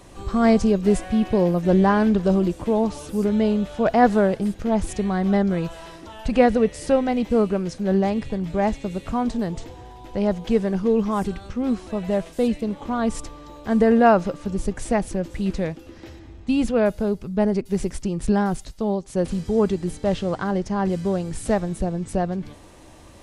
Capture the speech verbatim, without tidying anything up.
piety of this people of the land of the Holy Cross will remain forever impressed in my memory, together with so many pilgrims from the length and breadth of the continent. They have given wholehearted proof of their faith in Christ and their love for the successor of Peter. These were Pope Benedict the sixteenth's last thoughts as he boarded the special Alitalia Boeing seven seventy-seven